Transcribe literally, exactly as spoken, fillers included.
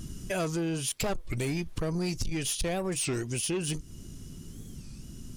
of his company, Prometheus Tower Services.